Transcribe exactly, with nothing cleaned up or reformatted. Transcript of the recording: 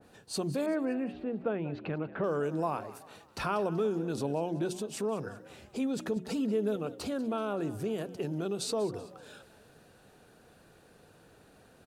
Some very interesting things can occur in life. Tyler Moon is a long-distance runner. He was competing in a ten-mile event in Minnesota.